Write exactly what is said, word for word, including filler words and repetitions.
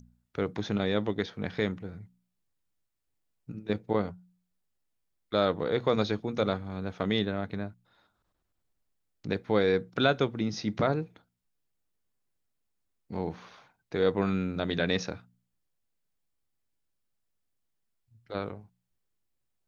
pero puse Navidad porque es un ejemplo. Después, claro, pues, es cuando se junta la, la familia, más que nada. Después, de plato principal, uff, te voy a poner una milanesa. Claro.